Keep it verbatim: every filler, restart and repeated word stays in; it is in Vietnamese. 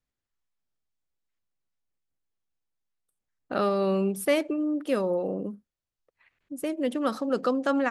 Ờ, sếp kiểu sếp nói chung là không được công tâm